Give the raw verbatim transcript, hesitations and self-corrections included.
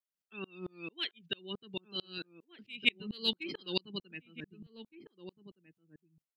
uh, what if the water bottle uh, what okay, okay the, the location of the water bottle matters. I think the location of the water bottle matters I think